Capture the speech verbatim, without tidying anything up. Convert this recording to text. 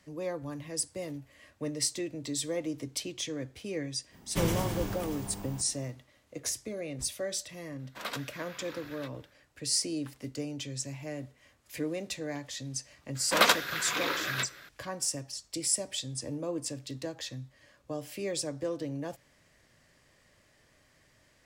Where one has been. When the student is ready, the teacher appears. So long ago it's been said. Experience firsthand, encounter the world, perceive the dangers ahead. Through interactions and social constructions, concepts, deceptions, and modes of deduction, while fears are building nothing.